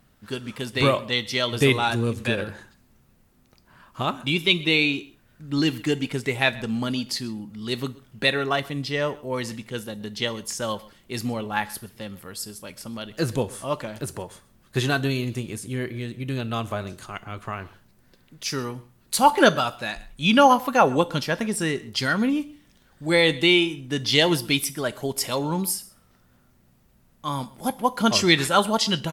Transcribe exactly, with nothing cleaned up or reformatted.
good because they Bro, their jail is a lot better? Good. Huh? Do you think they live good because they have the money to live a better life in jail, or is it because that the jail itself is more lax with them versus like somebody? It's both. Okay, it's both because you're not doing anything. It's you're you're, you're doing a non-violent uh, crime. True. Talking about that, you know, I forgot what country. I think it's a Germany, where they the jail is basically like hotel rooms. Um, what what country oh. it is? I was watching a